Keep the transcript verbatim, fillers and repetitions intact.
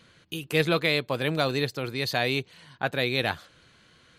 I què és el que podrem gaudir estos dies ahí a Traiguera?